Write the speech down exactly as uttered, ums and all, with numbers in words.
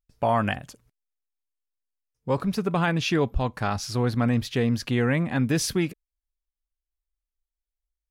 Barnett. Welcome to the Behind the Shield podcast. As always, my name's James Gearing, and this week